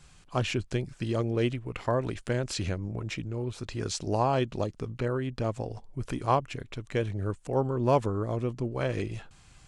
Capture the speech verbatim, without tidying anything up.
I should think the young lady would hardly fancy him when she knows that he has lied like the very devil, with the object of getting her former lover out of the way.